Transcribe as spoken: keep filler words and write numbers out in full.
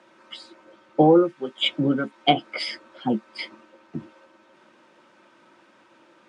all of which were of X height.